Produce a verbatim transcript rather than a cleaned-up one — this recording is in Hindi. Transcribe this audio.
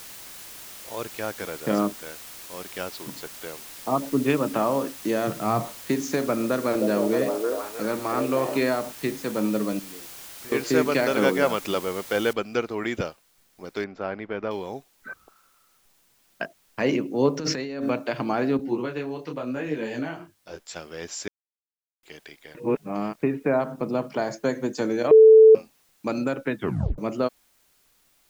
और क्या करा जा क्या सकता है, और क्या सोच सकते हैं हम? आप मुझे बताओ यार, आप फिर से बंदर बन जाओगे। अगर मान लो कि आप फिर से बंदर बन गए, तो फिर से फिर क्या बंदर का करोगे क्या आप? मतलब है? मैं पहले बंदर थोड़ी था, मैं तो इंसान ही पैदा हुआ हूँ। भाई वो तो सही है, बट हमारे जो पूर्वज है वो तो बंदर ही रहे ना। अच्छा वैसे, ठीक है ठीक है। वो हाँ, फिर से आप मतलब फ्लैशबैक पे चले जाओ, बंदर पे छोड़ो मतलब।